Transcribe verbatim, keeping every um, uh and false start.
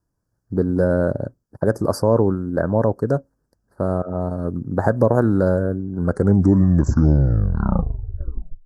بالحاجات الآثار والعمارة وكده. فبحب أروح ال- المكانين دول فيهم